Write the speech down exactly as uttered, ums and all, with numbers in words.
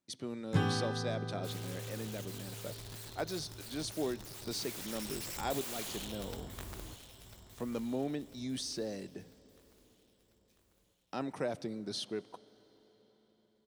Spoon of self-sabotage in there, and it never manifests. I just, just for the sake of numbers, I would like to know, from the moment you said, I'm crafting the script